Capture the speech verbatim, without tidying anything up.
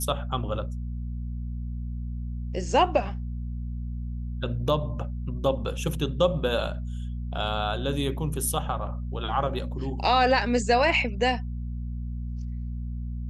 صح أم غلط؟ الضبع. الضب الضب شفت الضب آه الذي يكون في الصحراء والعرب يأكلوه. اه لا مش زواحف ده.